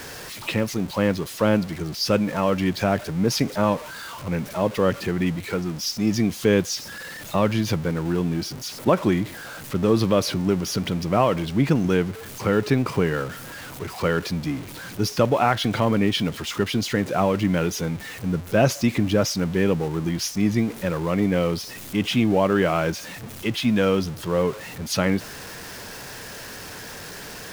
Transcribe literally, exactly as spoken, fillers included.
canceling plans with friends because of sudden allergy attack, to missing out on an outdoor activity because of sneezing fits. Allergies have been a real nuisance. Luckily, for those of us who live with symptoms of allergies, we can live Claritin Clear with Claritin D. This double-action combination of prescription-strength allergy medicine and the best decongestant available relieves sneezing and a runny nose, itchy, watery eyes, itchy nose and throat, and sinus